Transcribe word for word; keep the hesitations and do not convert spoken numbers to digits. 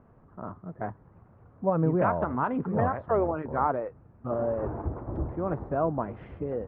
Huh, okay. Well, I mean, you we got all, the money for it. I'm not sure the one who got it, but if you want to sell my shit,